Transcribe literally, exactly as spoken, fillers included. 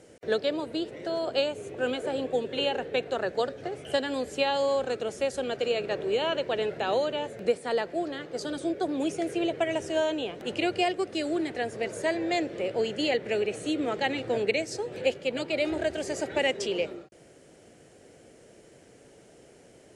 Lo que hemos visto es promesas incumplidas respecto a recortes. Se han anunciado retrocesos en materia de gratuidad, de cuarenta horas, de sala cuna, que son asuntos muy sensibles para la ciudadanía. Y creo que algo que une transversalmente hoy día el progresismo acá en el Congreso es que no queremos retrocesos para Chile.